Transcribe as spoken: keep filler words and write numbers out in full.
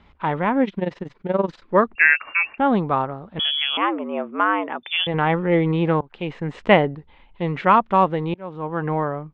I ravaged Missus Mills' work smelling bottle and the agony of mine up an ivory needle case instead, and dropped all the needles over Nora.